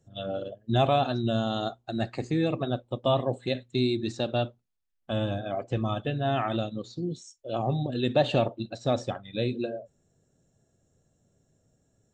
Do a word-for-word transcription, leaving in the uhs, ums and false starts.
نرى أن أن كثير من التطرف يأتي بسبب آه، اعتمادنا على نصوص هم لبشر بالأساس، يعني لي-